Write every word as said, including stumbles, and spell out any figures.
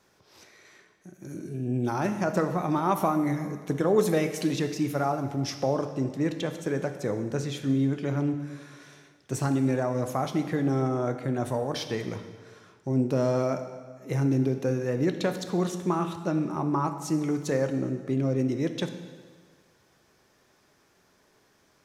Nein, also am Anfang, der grosse Wechsel war ja vor allem vom Sport in die Wirtschaftsredaktion. Das ist für mich wirklich ein, das habe ich mir auch fast nicht können, können vorstellen. Und äh, ich habe dann dort einen Wirtschaftskurs gemacht am, am Matz in Luzern und bin auch in die Wirtschaft